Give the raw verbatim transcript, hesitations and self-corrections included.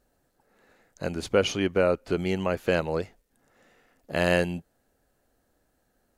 and especially about uh, me and my family. And